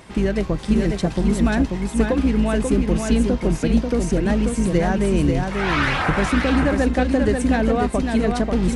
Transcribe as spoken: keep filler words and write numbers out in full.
La identidad de Joaquín El Chapo Guzmán se confirmó al cien por ciento con peritos y análisis de A D N. El presunto líder del cártel de Sinaloa, Joaquín El Chapo Guzmán,